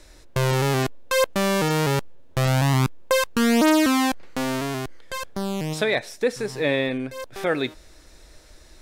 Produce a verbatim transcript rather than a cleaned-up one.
So yes, this is in fairly